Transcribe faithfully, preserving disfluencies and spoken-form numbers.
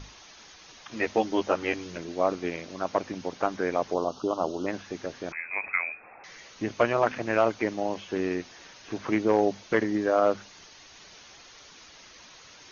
me pongo también en el lugar de una parte importante de la población abulense que hace y española en general, que hemos eh, sufrido pérdidas